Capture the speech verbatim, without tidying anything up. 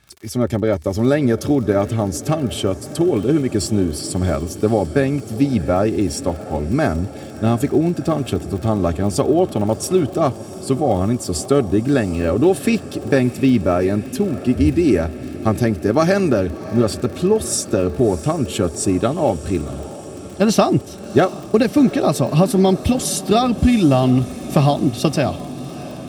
som jag kan berätta, som länge trodde att hans tandkött tålde hur mycket snus som helst. Det var Bengt Wiberg i Stockholm. Men när han fick ont i tandköttet och tandläkaren sa åt honom att sluta, så var han inte så stöddig längre. Och då fick Bengt Wiberg en tokig idé. Han tänkte, vad händer om jag sätter plåster på tandköttsidan av prillan? Är det sant? Ja. Och det funkar alltså? Alltså man plåstrar prillan för hand, så att säga?